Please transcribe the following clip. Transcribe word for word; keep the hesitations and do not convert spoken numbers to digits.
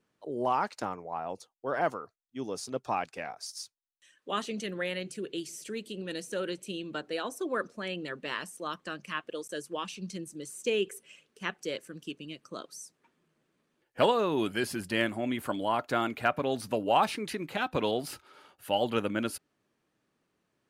Locked on Wild, wherever you listen to podcasts. Washington ran into a streaking Minnesota team, but they also weren't playing their best. Locked On Capitals says Washington's mistakes kept it from keeping it close. Hello, this is Dan Homey from Locked On Capitals. The Washington Capitals fall to the Minnesota